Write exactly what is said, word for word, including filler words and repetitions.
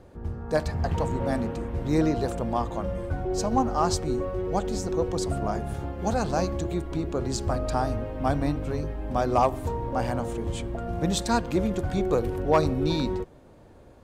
That act of humanity really left a mark on me. Someone asked me, what is the purpose of life? What I like to give people is my time, my mentoring, my love, my hand of friendship. When you start giving to people who are in need,